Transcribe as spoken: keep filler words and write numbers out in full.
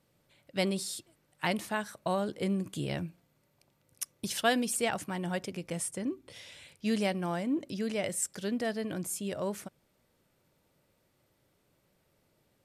wenn ich einfach all in gehe. Ich freue mich sehr auf meine heutige Gästin, Julia Neun. Julia ist Gründerin und C E O von